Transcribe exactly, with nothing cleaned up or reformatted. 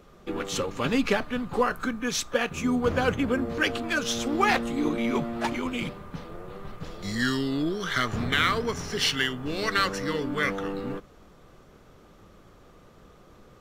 What's so funny? Captain Quark could dispatch you without even breaking a sweat, you, you puny. You have now officially worn out your welcome